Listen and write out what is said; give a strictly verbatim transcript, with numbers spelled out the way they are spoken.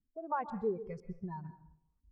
What am I to do at Guestwick Manor?